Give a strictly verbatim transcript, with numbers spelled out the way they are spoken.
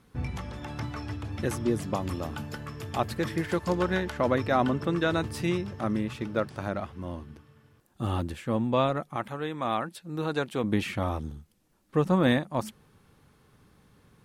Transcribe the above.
SBS Bangla আজকের শীর্ষ খবরে সবাইকে আমন্ত্রণ জানাচ্ছি। আমি শিকদার তাহের আহমদ। আজ সোমবার আঠারোই মার্চ দু হাজার চব্বিশ সাল। প্রথমে